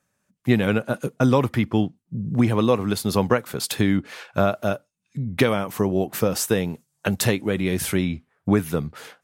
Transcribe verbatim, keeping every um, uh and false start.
You know, and a, a lot of people, we have a lot of listeners on Breakfast who uh, uh, go out for a walk first thing and take Radio three with them.